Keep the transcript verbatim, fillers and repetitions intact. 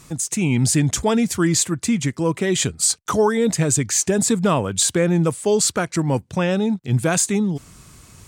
teams in twenty-three strategic locations. Corient has extensive knowledge spanning the full spectrum of planning, investing,